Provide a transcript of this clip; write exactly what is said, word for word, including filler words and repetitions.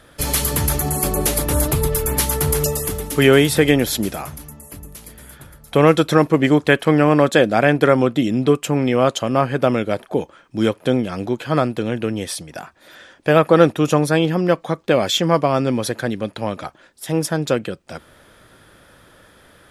브이오에이 세계뉴스입니다. 도널드 트럼프 미국 대통령은 어제 나렌드라 모디 인도 총리와 전화회담을 갖고 무역 등 양국 현안 등을 논의했습니다. 백악관은 두 정상이 협력 확대와 심화 방안을 모색한 이번 통화가 생산적이었다.